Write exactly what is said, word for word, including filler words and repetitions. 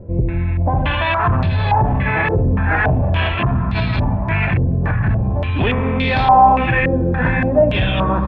We all live together.